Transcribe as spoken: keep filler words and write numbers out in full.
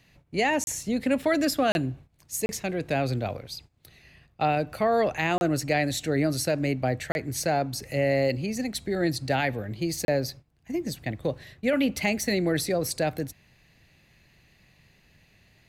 Yes, you can afford this one. six hundred thousand dollars. Uh, Carl Allen was a guy in the story. He owns a sub made by Triton Subs, and he's an experienced diver. And he says, I think this is kind of cool. You don't need tanks anymore to see all the stuff that's